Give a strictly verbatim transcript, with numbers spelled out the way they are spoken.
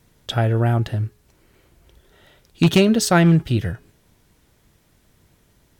tied around him. He came to Simon Peter.